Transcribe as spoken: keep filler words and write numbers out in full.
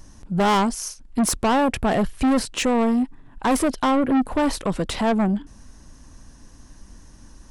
Thus, inspired by a fierce joy, I set out in quest of a tavern.